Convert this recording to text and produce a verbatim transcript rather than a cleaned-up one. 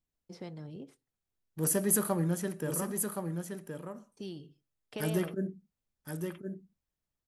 Me suena, ¿oís? ¿Vos has visto Camino hacia el ¿Vos has terror? visto Camino hacia el terror? Sí, Haz de creo. cuenta, haz de cuenta.